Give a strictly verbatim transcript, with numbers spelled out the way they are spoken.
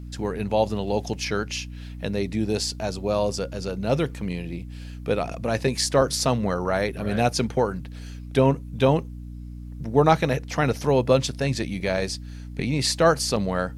who are involved in a local church, and they do this as well as a, as another community. But uh, but I think start somewhere, right? I right. mean, that's important. Don't don't. We're not going to try to throw a bunch of things at you guys, but you need to start somewhere